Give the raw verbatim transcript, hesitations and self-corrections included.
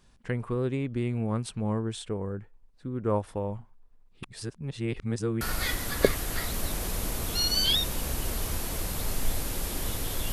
Tranquility being once more restored to Udolpho, he